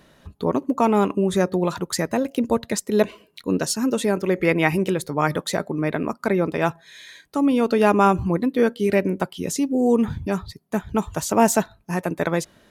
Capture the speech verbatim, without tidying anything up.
tuonut mukanaan uusia tuulahduksia tällekin podcastille, kun tässähän tosiaan tuli pieniä henkilöstövaihdoksia, kun meidän vakkarijuontaja Tomi joutui jäämään muiden työkiireiden takia sivuun, ja sitten, no tässä vaiheessa lähetän terveisiä